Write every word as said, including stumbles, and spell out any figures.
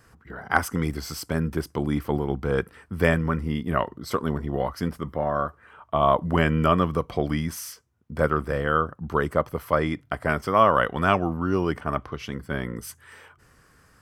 you're asking me to suspend disbelief a little bit. Then when he, you know, certainly when he walks into the bar, uh, when none of the police that are there break up the fight, I kind of said, all right, well, now we're really kind of pushing things.